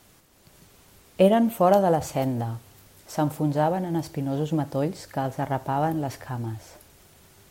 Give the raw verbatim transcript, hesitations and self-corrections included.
Eren fora de la senda; s'enfonsaven en espinosos matolls que els arrapaven les cames.